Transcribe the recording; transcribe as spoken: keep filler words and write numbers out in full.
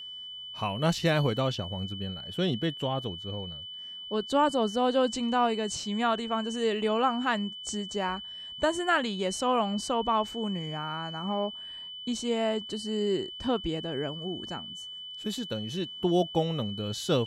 好，那现在回到小黄这边来，所以你被抓走之后呢？我抓走之后就进到一个奇妙的地方，就是流浪汉之家，但是那里也收容受暴妇女啊，然后一些就是特别的人物这样子。所以是等于是多功能的社